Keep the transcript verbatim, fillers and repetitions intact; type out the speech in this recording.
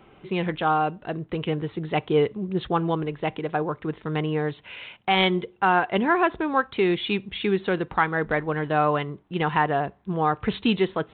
at her job. I'm thinking of this executive, this one woman executive I worked with for many years, and uh, and her husband worked too. She she was sort of the primary breadwinner though, and you know had a more prestigious, let's